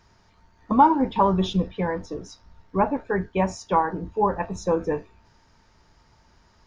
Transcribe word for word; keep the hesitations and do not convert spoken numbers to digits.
Among her television appearances, Rutherford guest starred in four episodes of